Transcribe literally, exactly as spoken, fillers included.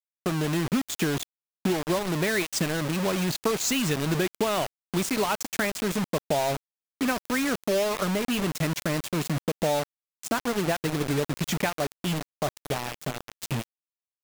from the new Hoopsters, who will roam the Marriott Center in B Y U's first season in the Big twelve. We see lots of transfers in football. You know, three or four, or maybe even ten transfers in football. It's not really that big of a deal because you've got like eighty plus guys on the team.